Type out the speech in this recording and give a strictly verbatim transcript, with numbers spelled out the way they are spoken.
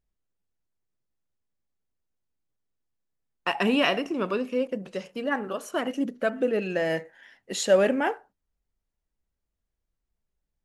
هي قالت لي، ما بقولك، هي كانت بتحكي لي عن الوصفه، قالت لي بتتبل ال- الشاورما.